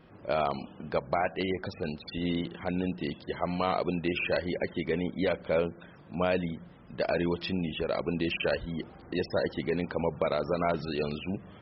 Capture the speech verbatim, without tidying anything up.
gaba ɗaya kasance hannunta yake, hamma abin da ya shahi ake ganin iyakar Mali da arewacin Nijar, abin da ya shahi yasa ake ganin kamar barazana yanzu